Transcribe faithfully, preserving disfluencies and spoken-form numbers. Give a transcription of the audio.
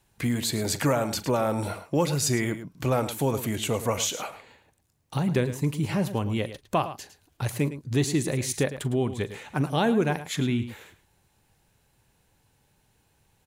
Putin's grand plan. What has he planned for the future of Russia? I don't think he has one yet, but I think this is a step towards it. And I would actually